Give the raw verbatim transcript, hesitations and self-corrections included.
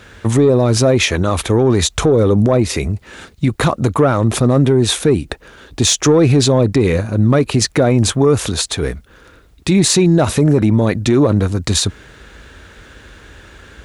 of realization after all his toil and waiting, you cut the ground from under his feet, destroy his idea and make his gains worthless to him. Do you see nothing that he might do under the disappointment?